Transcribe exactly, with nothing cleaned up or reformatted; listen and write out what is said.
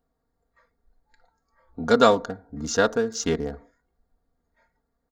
Гадалка, десятая серия.